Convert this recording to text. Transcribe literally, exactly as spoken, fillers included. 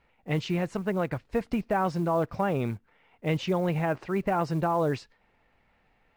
and she had something like a fifty thousand dollars claim, and she only had three thousand dollars